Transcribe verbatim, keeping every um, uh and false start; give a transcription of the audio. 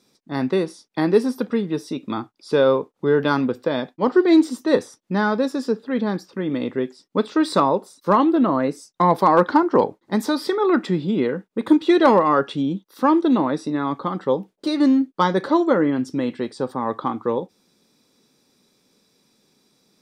and this, and this is the previous sigma, so we're done with that. What remains is this. Now this is a three times three matrix, which results from the noise of our control. And so similar to here, we compute our R T from the noise in our control, given by the covariance matrix of our control.